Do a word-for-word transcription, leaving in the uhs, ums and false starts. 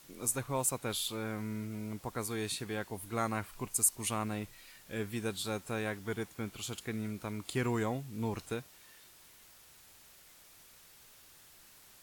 Zdechły Osa też ym, pokazuje siebie jako w glanach, w kurtce skórzanej. Yy, widać, że te jakby rytmy troszeczkę nim tam kierują, nurty.